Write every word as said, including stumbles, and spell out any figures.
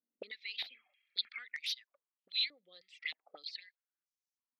Innovation in partnership. We're one step closer